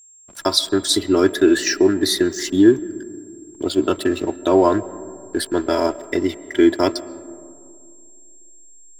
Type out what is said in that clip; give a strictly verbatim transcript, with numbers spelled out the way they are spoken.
Fast fünfzig Leute ist schon 'n bisschen viel. Das wird natürlich auch dauern, bis man da fertig gegrillt hat.